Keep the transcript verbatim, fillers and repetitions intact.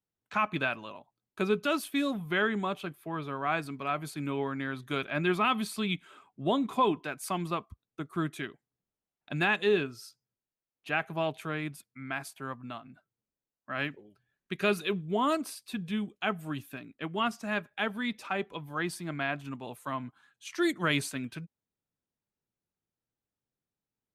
copy that a little. Because it does feel very much like Forza Horizon, but obviously nowhere near as good. And there's obviously one quote that sums up the Crew two. And that is, Jack of all trades, master of none. Right? Because it wants to do everything. It wants to have every type of racing imaginable, from street racing to